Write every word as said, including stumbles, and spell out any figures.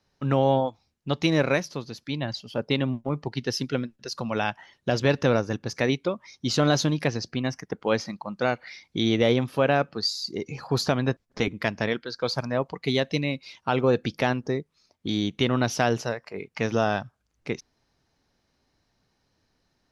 no, no tiene restos de espinas, o sea, tiene muy poquitas, simplemente es como la, las vértebras del pescadito y son las únicas espinas que te puedes encontrar. Y de ahí en fuera, pues eh, justamente te encantaría el pescado sarneo porque ya tiene algo de picante y tiene una salsa que, que es la, que